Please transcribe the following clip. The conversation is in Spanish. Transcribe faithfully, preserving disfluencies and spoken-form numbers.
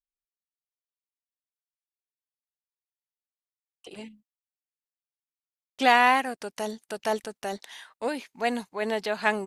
Cla claro, total, total, total. Uy, bueno, bueno, Johan,